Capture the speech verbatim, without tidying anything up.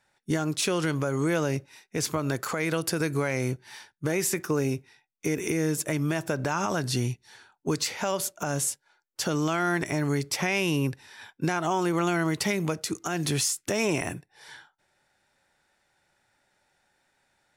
young children, but really it's from the cradle to the grave. Basically, it is a methodology which helps us to learn and retain, not only learn and retain, but to understand.